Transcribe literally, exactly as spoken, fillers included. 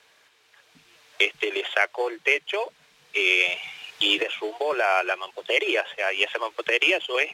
este, le sacó el techo eh, y derrumbó la, la mampostería, o sea, y esa mampostería eso es